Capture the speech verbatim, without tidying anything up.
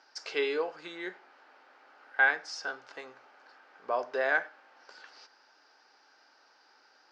scale here, right? Something about there.